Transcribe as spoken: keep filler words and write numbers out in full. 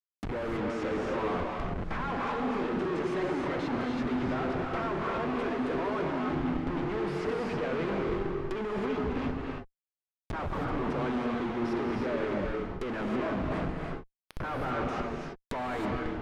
Going so far. How confident is the second question to speak about? How confident are you that you'll still be going in a week? How confident are you that you'll still be going in a month? How about five